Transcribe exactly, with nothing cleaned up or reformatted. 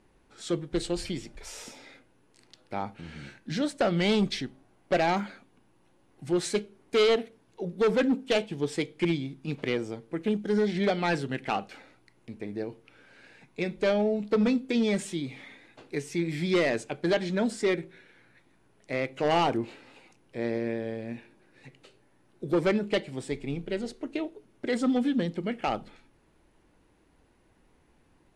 sobre pessoas físicas, tá? Uhum. Justamente para você ter... O governo quer que você crie empresa, porque a empresa gira mais o mercado, entendeu? Então, também tem esse, esse viés. Apesar de não ser é, claro, é, o governo quer que você crie empresas porque a empresa movimenta o mercado.